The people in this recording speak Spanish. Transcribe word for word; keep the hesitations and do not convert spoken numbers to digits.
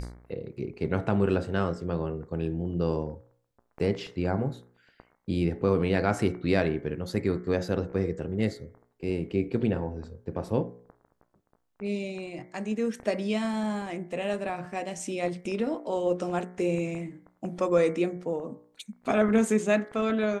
eh, que, que no está muy relacionado encima con, con el mundo tech, digamos. Y después venir a casa y estudiar, y, pero no sé qué, qué voy a hacer después de que termine eso. ¿Qué, qué, qué opinas vos de eso? ¿Te pasó? Eh, ¿a ti te gustaría entrar a trabajar así al tiro o tomarte un poco de tiempo para procesar todo lo,